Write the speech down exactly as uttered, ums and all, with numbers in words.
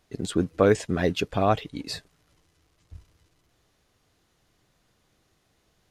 with both major parties.